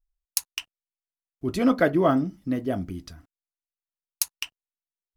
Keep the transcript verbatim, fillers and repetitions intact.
Otieno Kajwang' ne Jambita.